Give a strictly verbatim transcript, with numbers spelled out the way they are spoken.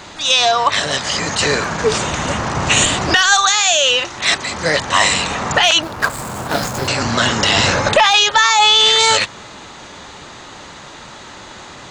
You. I love you too. No way! Happy birthday. Thanks. I'll see you Monday. Okay, bye!